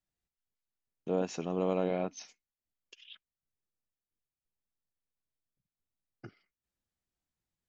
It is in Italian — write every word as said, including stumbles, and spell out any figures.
Deve essere una brava ragazza.